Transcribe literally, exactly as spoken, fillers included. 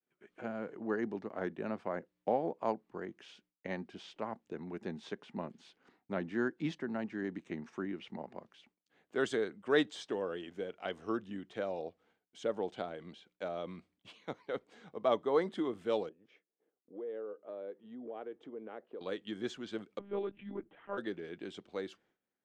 uh, were able to identify all outbreaks and to stop them within six months. Nigeria, Eastern Nigeria became free of smallpox. There's a great story that I've heard you tell several times um, about going to a village where uh, you wanted to inoculate. You, this was a, a village you had targeted as a place